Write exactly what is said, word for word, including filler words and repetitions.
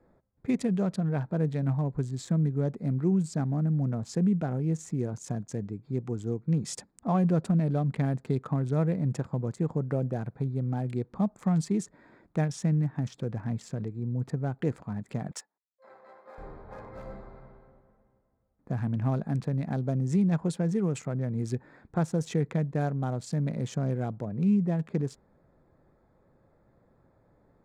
پیتر داتون رهبر جناح اپوزیسیون میگوید امروز زمان مناسبی برای سیاست زدگی بزرگ نیست. آقای داتون اعلام کرد که کارزار انتخاباتی خود را در پی مرگ پاپ فرانسیس در سن هشتاد و هشت سالگی متوقف خواهد کرد. در همین حال انتونی البنیزی نخست وزیر استرالیا نیز پس از شرکت در مراسم عشای ربانی در کلیسا